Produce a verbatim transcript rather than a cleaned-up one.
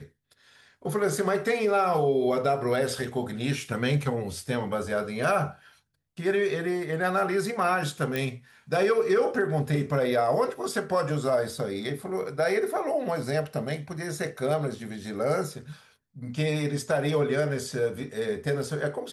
Eu falei assim, mas tem lá o A W S Recognition também, que é um sistema baseado em I A, que ele, ele, ele analisa imagens também. Daí eu, eu perguntei para I A, onde você pode usar isso aí? Ele falou, daí ele falou um exemplo também, que podia ser câmeras de vigilância, em que ele estaria olhando esse, eh, tendo essa, é como